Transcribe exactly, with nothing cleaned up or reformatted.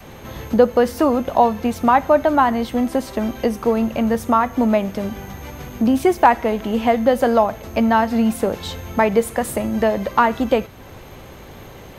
The pursuit of the smart water management system is going in the smart momentum. D C S faculty helped us a lot in our research by discussing the architecture